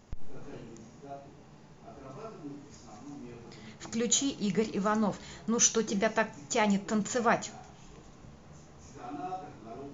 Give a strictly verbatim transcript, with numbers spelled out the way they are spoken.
включи игорь иванов. ну что тебя так тянет танцевать